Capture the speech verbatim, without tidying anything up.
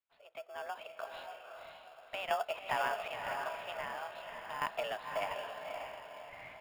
y tecnológicos, pero estaban siempre confinados a el océano.